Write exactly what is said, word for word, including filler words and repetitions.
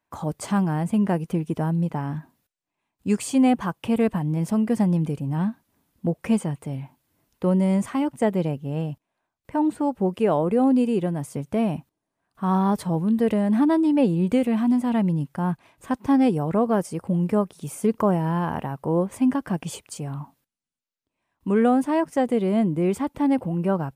거창한 생각이 들기도 합니다. 육신의 박해를 받는 선교사님들이나 목회자들 또는 사역자들에게 평소 보기 어려운 일이 일어났을 때 아, 저분들은 하나님의 일들을 하는 사람이니까 사탄의 여러 가지 공격이 있을 거야 라고 생각하기 쉽지요. 물론 사역자들은 늘 사탄의 공격